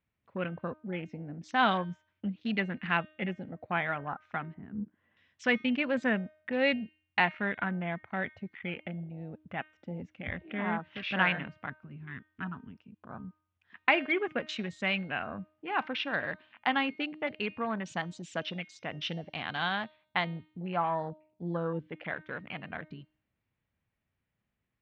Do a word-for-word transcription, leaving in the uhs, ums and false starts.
quote unquote raising themselves, and he doesn't have it doesn't require a lot from him. So I think it was a good effort on their part to create a new depth to his character. Yeah, for sure. But I know Sparkly Heart. I don't like April. I agree with what she was saying, though. Yeah, for sure. And I think that April, in a sense, is such an extension of Anna, and we all loathe the character of Anna Nardini.